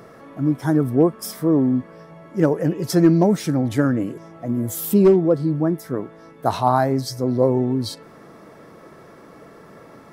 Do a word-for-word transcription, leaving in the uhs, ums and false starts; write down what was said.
And we kind of work through, you know, and it's an emotional journey, and you feel what he went through, the highs, the lows.